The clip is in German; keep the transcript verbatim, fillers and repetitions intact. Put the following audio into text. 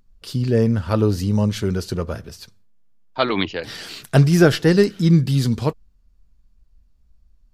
Keylane. Hallo Simon, schön, dass du dabei bist. Hallo Michael. An dieser Stelle in diesem Podcast